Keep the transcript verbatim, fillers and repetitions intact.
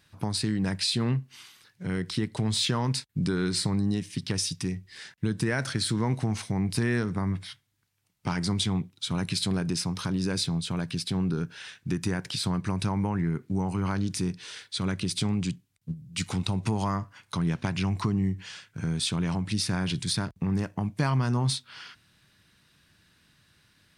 penser une action euh, qui est consciente de son inefficacité. Le théâtre est souvent confronté, ben, par exemple, si on, sur la question de la décentralisation, sur la question de, des théâtres qui sont implantés en banlieue ou en ruralité, sur la question du, du contemporain, quand il n'y a pas de gens connus, euh, sur les remplissages et tout ça, on est en permanence